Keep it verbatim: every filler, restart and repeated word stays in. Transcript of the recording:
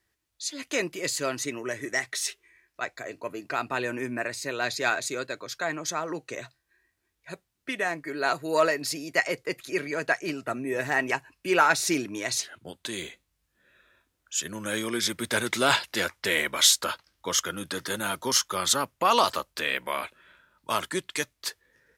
Sillä kenties se on sinulle hyväksi, vaikka en kovinkaan paljon ymmärrä sellaisia asioita, koska en osaa lukea. Ja pidän kyllä huolen siitä, et et kirjoita iltamyöhään ja pilaa silmiäsi. Muti, sinun ei olisi pitänyt lähteä Teebasta, koska nyt et enää koskaan saa palata Teebaan, vaan kytket